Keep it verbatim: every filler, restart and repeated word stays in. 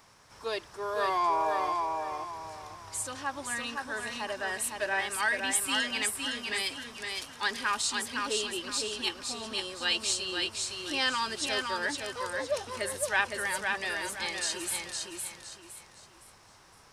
Good girl. Good girl. We still have a learning have curve a ahead of us, but I am already seeing an improvement on how she's behaving. She can't pull me like she like she can on the choker because it's wrapped around her nose, and she's